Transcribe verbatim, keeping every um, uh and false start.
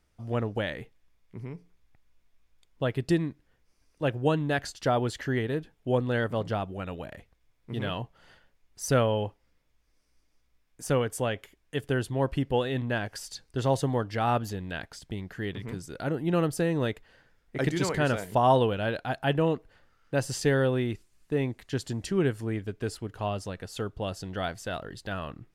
went away. Mm-hmm. Like it didn't, like one next job was created, one Laravel job went away, you mm-hmm. know? So, so it's like, if there's more people in Next, there's also more jobs in Next being created. Mm-hmm. Cause I don't, you know what I'm saying? Like it could just kind of follow it. I, I, I don't necessarily think just intuitively that this would cause like a surplus and drive salaries down.